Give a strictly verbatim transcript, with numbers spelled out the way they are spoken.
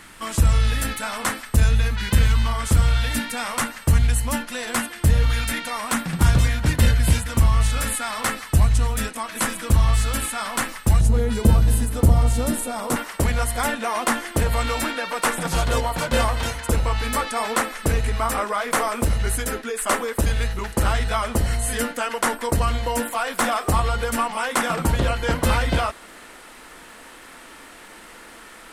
Tell them prepare Marshall town. When the smoke clears, they will be gone. I will be there. This is the Marshall sound. Watch how you talk. This is the Marshall sound. Watch where you want. This is the Marshall sound. When a skylark, never know we never touch the shadow of the dark. Step up in my town, making my arrival. They see the place I wave till it look tidal. Same time I cook up and about five y'all. All of them are my y'all. Me and them idol.